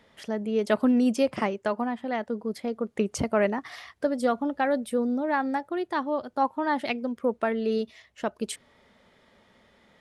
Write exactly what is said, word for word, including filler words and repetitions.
মসলা দিয়ে যখন নিজে খাই তখন আসলে এত গুছাই করতে ইচ্ছা করে না। তবে যখন কারোর জন্য রান্না করি তাহ তখন আস একদম প্রপারলি সবকিছু